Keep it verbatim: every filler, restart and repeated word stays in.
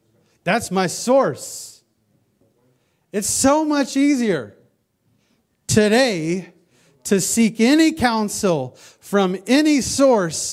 That's my source. It's so much easier today to seek any counsel from any source